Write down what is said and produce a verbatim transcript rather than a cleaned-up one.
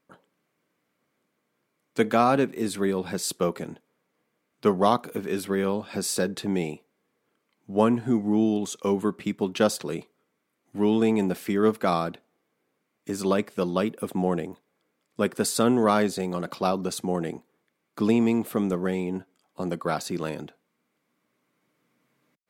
The God of Israel has spoken. The Rock of Israel has said to me, one who rules over people justly, ruling in the fear of God, is like the light of morning, like the sun rising on a cloudless morning, gleaming from the rain on the grassy land.